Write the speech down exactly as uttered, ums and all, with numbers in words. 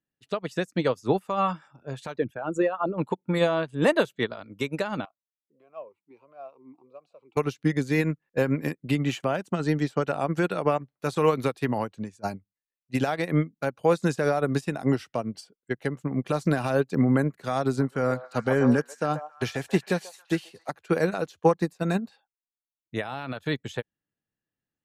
Ich glaube, ich setze mich aufs Sofa, äh, schalte den Fernseher an und gucke mir Länderspiele an gegen Ghana. Genau, wir haben ja am, am Samstag ein tolles Spiel gesehen ähm, gegen die Schweiz. Mal sehen, wie es heute Abend wird, aber das soll unser Thema heute nicht sein. Die Lage im, bei Preußen ist ja gerade ein bisschen angespannt. Wir kämpfen um Klassenerhalt. Im Moment gerade sind wir Tabellenletzter. Beschäftigt das dich aktuell als Sportdezernent? Ja, natürlich beschäftigt